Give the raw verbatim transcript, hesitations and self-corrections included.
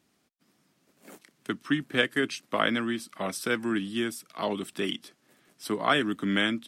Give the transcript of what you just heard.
The prepackaged binaries are several years out of date, so I recommend